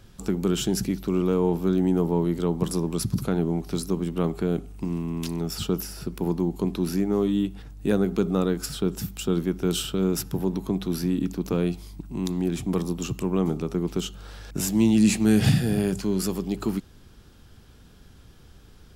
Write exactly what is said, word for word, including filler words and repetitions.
Tych Bereszyński, który Leo wyeliminował i grał bardzo dobre spotkanie, bo mógł też zdobyć bramkę, zszedł z powodu kontuzji. No i Janek Bednarek zszedł w przerwie też z powodu kontuzji i tutaj mieliśmy bardzo duże problemy, dlatego też zmieniliśmy tu zawodnikowi